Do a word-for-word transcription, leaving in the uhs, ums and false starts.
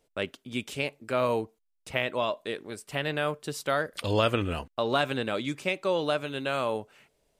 Like, you can't go ten. Well, it was ten and oh to start. eleven and oh. eleven and oh. You can't go eleven and oh